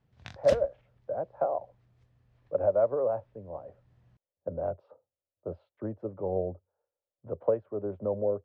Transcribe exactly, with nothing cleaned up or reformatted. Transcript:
perish, that's hell, but have everlasting life. And that's the streets of gold, the place where there's no more